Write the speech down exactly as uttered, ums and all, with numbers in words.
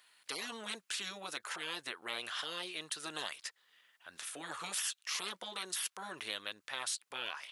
Down went Pew with a cry that rang high into the night, and the four hoofs trampled and spurned him and passed by.